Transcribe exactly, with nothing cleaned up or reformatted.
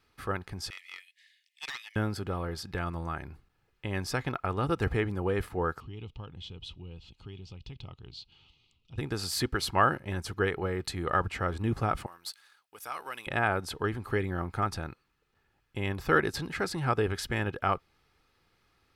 front can save you millions of dollars down the line. And second, I love that they're paving the way for creative partnerships with creators like TikTokers. I think this is super smart, and it's a great way to arbitrage new platforms without running ads or even creating your own content. And third, it's interesting how they've expanded out